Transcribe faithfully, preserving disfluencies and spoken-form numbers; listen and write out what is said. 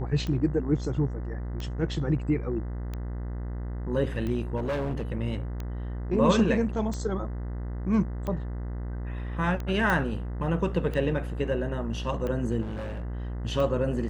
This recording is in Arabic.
وحشني جدا ونفسي اشوفك يعني، ما شفتكش بقالي كتير قوي. الله يخليك والله، وانت كمان. ايه مش بقول هتيجي لك انت مصر بقى؟ امم اتفضل. ح- يعني ما انا كنت بكلمك في كده، اللي انا مش هقدر انزل مش هقدر انزل